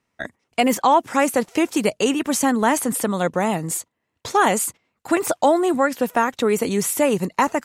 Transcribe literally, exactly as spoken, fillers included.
and is all priced at fifty to eighty percent less than similar brands. Plus, Quince only works with factories that use safe and ethical